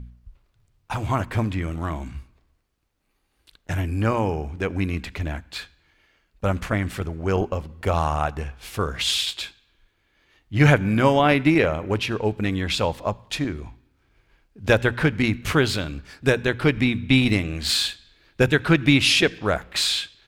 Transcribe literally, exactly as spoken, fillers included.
I want to come to you in Rome. And I know that we need to connect, but I'm praying for the will of God first. You have no idea what you're opening yourself up to. That there could be prison, that there could be beatings, that there could be shipwrecks,